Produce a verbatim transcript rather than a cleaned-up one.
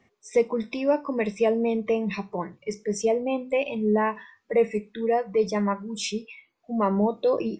Se cultiva comercialmente en Japón, especialmente en la prefectura de Yamaguchi, Kumamoto y